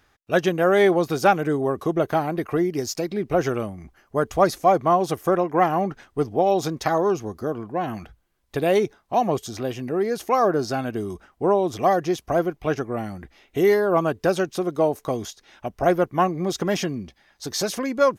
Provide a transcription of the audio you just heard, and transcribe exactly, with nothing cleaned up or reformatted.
Legendary was the Xanadu where Kublai Khan decreed his stately pleasure dome, where twice five miles of fertile ground, with walls and towers, were girdled round. Today, almost as legendary is Florida's Xanadu, world's largest private pleasure ground. Here, on the deserts of the Gulf Coast, a private mountain was commissioned, successfully built